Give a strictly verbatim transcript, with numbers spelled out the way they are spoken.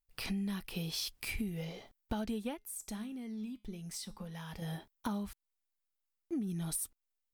knackig kühl. Bau dir jetzt deine Lieblingsschokolade auf Minus